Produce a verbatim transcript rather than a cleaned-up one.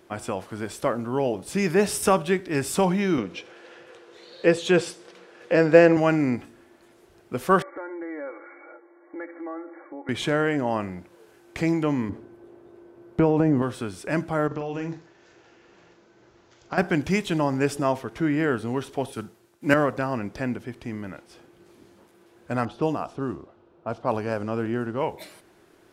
myself because it's starting to roll. See, this subject is so huge. It's just, and then when the first Sunday of next month, we'll be sharing on kingdom building versus empire building. I've been teaching on this now for two years, and we're supposed to narrow it down in ten to fifteen minutes. And I'm still not through. I've probably have another year to go.